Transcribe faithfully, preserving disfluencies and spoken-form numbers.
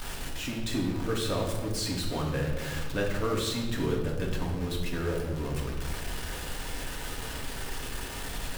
She too herself would cease one day. Let her see to it that the tone was pure and lovely.